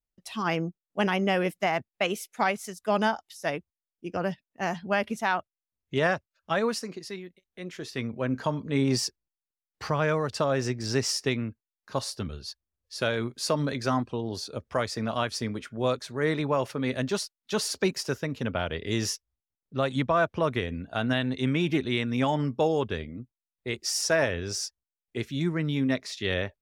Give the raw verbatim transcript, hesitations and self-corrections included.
time when I know if their base price has gone up. So you got to uh, work it out. Yeah. I always think it's interesting when companies prioritize existing customers. So some examples of pricing that I've seen, which works really well for me and just, just speaks to thinking about it, is like you buy a plugin and then immediately in the onboarding, it says, if you renew next year,